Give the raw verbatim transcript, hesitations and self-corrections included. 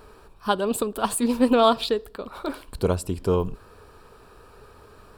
Hádam som to asi vymenovala všetko. Ktorá z týchto